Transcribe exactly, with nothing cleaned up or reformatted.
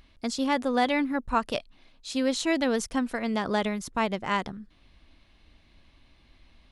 and she had the letter in her pocket. She was sure there was comfort in that letter in spite of Adam.